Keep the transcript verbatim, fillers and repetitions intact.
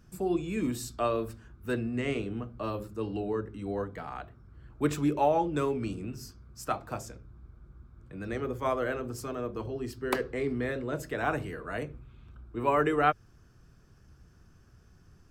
full use of the name of the Lord your God, which we all know means stop cussing. In the name of the Father, and of the Son, and of the Holy Spirit, amen. Let's get out of here, right? We've already wrapped